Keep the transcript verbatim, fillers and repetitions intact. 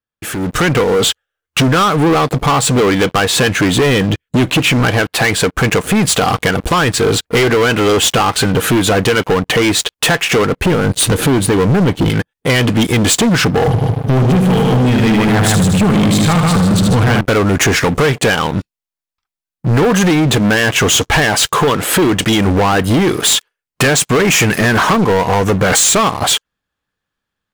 food printers, do not rule out the possibility that by century's end, your kitchen might have tanks of printer feedstock and appliances able to render those stocks into foods identical in taste, texture, and appearance to the foods they were mimicking, and to be indistinguishable, or different only if they would have some impurities, toxins, or had better nutritional breakdown. Nor do they need to match or surpass current food to be in wide use. Desperation and hunger are the best sauce.